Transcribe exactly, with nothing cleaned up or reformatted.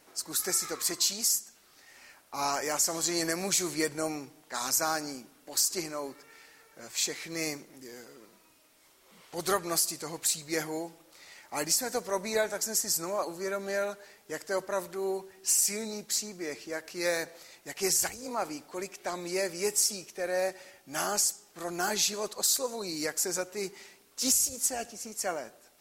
Zkuste si to přečíst. A já samozřejmě nemůžu v jednom kázání postihnout všechny podrobnosti toho příběhu, ale když jsme to probírali, tak jsem si znovu uvědomil, jak to je opravdu silný příběh, jak je, jak je zajímavý, kolik tam je věcí, které nás pro náš život oslovují, jak se za ty tisíce a tisíce let